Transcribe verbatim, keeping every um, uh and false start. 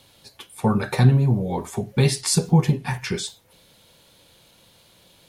for an Academy Award for Best Supporting Actress.